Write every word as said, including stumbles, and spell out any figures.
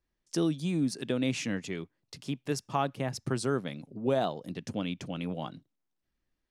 still use a donation or two to keep this podcast preserving well into twenty twenty-one.